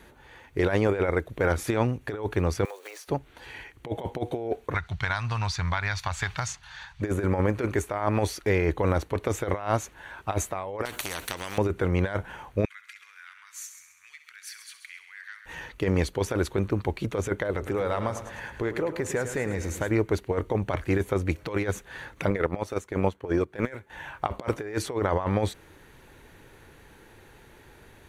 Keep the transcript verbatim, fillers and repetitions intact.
el año de la recuperación. Creo que nos hemos visto poco a poco recuperándonos en varias facetas, desde el momento en que estábamos eh, con las puertas cerradas hasta ahora que acabamos de terminar un retiro de damas muy precioso que yo voy a que mi esposa les cuente un poquito acerca del retiro de damas, porque creo que se hace necesario pues poder compartir estas victorias tan hermosas que hemos podido tener. Aparte de eso, grabamos